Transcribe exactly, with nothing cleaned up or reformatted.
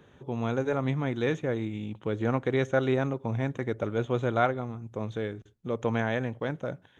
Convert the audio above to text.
Como él es de la misma iglesia y pues yo no quería estar lidiando con gente que tal vez fuese larga, ma, entonces lo tomé a él en cuenta.